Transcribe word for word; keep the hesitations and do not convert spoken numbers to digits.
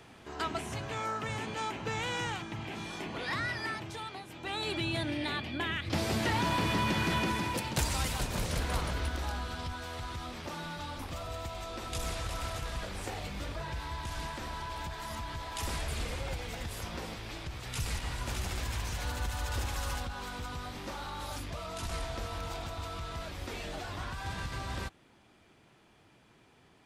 I'm a singer in a band. Well, I like drummers, baby, and not my